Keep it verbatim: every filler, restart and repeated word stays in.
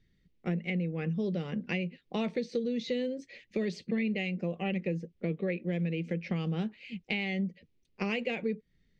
on anyone. Hold on. I offer solutions for a sprained ankle. Arnica's a great remedy for trauma. And I got re-